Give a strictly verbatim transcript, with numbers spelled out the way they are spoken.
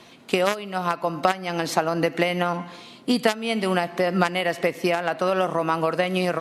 que hoy nos acompañan en el Salón de Pleno, y también de una manera especial a todos los romangordeños y